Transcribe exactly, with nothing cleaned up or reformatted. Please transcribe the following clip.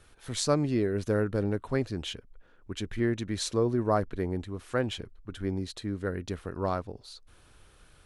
For some years there had been an acquaintanceship, which appeared to be slowly ripening into a friendship between these two very different rivals.